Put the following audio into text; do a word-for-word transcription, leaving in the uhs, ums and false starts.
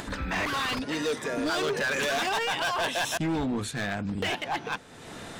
You looked at it. I looked at it. Really? Oh, you almost had me.